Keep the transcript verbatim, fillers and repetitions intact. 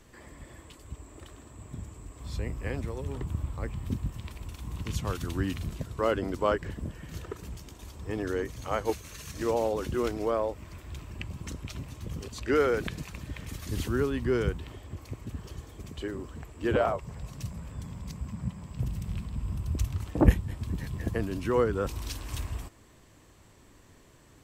Saint Angelo. I, it's hard to read riding the bike. At any rate, I hope you all are doing well. It's good. It's really good to get out and enjoy the